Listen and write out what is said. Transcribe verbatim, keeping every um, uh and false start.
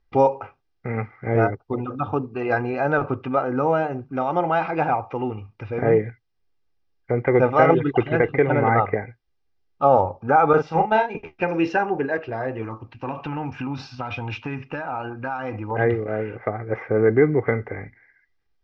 فوق. اه ايوه كنا فهمت. بناخد يعني، انا كنت بقى اللي هو لو عملوا معايا حاجه هيعطلوني، انت فاهمني. ايوه، فانت كنت ففي بتعمل، اغلب كنت الاحيان كنت انا بتاكلهم اللي معاك بعمل. يعني. اه لا بس هم يعني كانوا بيساهموا بالاكل عادي، ولو كنت طلبت منهم فلوس عشان نشتري بتاع ده عادي برضه. ايوه ايوه صح، بس اللي بيطبخ انت يعني.